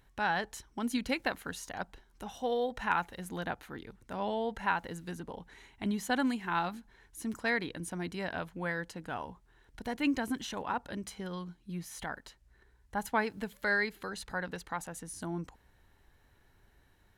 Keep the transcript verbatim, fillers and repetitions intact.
But once you take that first step, the whole path is lit up for you. The whole path is visible. And you suddenly have some clarity and some idea of where to go. But that thing doesn't show up until you start. That's why the very first part of this process is so important.